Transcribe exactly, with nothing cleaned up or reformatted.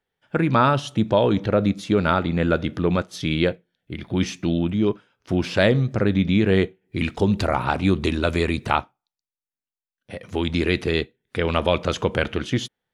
rimasti poi tradizionali nella diplomazia, il cui studio fu sempre di dire il contrario della verità. Eh, voi direte che una volta scoperto il sistema,